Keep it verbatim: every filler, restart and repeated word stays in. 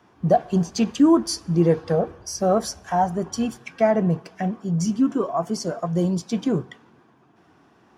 The Institute's Director serves as the Chief Academic and Executive Officer of the Institute.